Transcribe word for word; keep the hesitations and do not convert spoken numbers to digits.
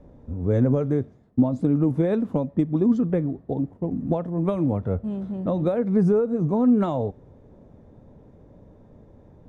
Whenever the monsoon used to fail, from people used to take water from groundwater. Mm-hmm. Now Ghat Reserve is gone now.